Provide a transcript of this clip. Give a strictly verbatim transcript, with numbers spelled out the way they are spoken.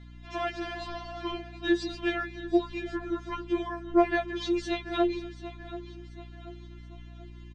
This is Mary walking through the front door right after she's saying